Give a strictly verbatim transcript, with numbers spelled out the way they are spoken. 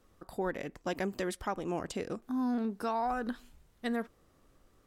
recorded. Like, I'm, there was probably more too. Oh God. And they're